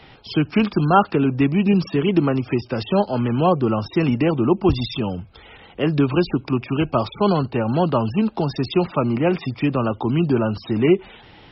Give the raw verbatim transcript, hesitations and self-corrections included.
Ce culte marque le début d'une série de manifestations en mémoire de l'ancien leader de l'opposition. Elle devrait se clôturer par son enterrement dans une concession familiale située dans la commune de Lansele,